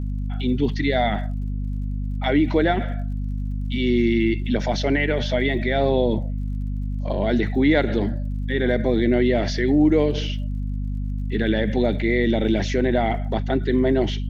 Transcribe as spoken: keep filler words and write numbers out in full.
industria avícola y, y los fasoneros habían quedado oh, al descubierto. Era la época que no había seguros, era la época que la relación era bastante menos